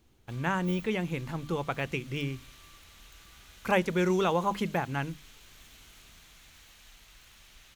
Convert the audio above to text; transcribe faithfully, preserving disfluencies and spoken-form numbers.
อันหน้านี้ก็ยังเห็นทำตัวปกติดีใครจะไปรู้ล่ะว่าเขาคิดแบบนั้น